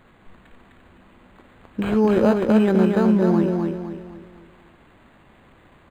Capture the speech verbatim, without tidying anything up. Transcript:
Джой, отмена домой.